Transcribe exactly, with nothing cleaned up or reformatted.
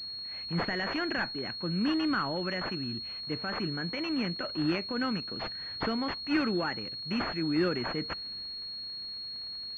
Instalación rápida, con mínima obra civil, de fácil mantenimiento y económicos. Somos Pure Water, distribuidores, etcétera.